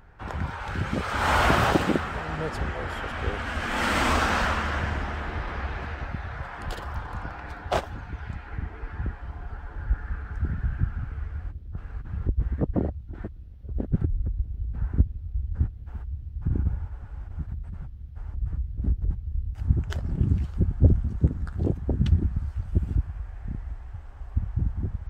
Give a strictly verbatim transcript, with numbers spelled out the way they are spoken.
That's just good.